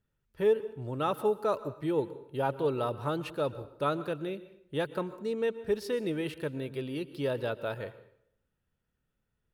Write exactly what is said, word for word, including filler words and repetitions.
फिर मुनाफ़ों का उपयोग या तो लाभांश का भुगतान करने या कंपनी में फिर से निवेश करने के लिए किया जाता है।